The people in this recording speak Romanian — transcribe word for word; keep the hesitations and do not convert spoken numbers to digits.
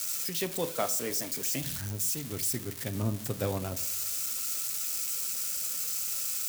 știu ce podcast, de exemplu, știi? Sigur, sigur că nu întotdeauna